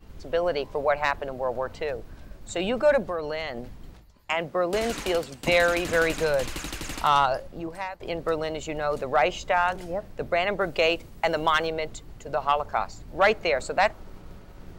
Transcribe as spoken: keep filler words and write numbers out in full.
responsibility for what happened in World War Two. So you go to Berlin, and Berlin feels very, very good. Uh, you have in Berlin, as you know, the Reichstag, yep. the Brandenburg Gate, and the monument to the Holocaust, right there. So that